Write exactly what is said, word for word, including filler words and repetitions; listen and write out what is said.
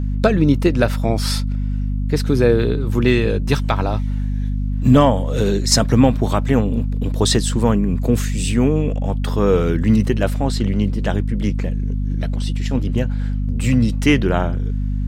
pas l'unité de la France. Qu'est-ce que vous avez, voulez dire par là ? Non, euh, simplement pour rappeler, on, on procède souvent à une confusion entre l'unité de la France et l'unité de la République. La, la Constitution dit bien d'unité de la